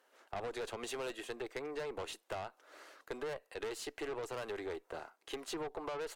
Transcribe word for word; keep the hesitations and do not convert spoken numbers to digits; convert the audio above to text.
아버지가 점심을 해주시는데 굉장히 멋있다. 근데 레시피를 벗어난 요리가 있다. 김치볶음밥에